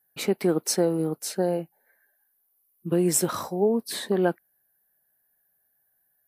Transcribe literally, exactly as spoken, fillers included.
מי שתרצה או ירצה בהיזכרות של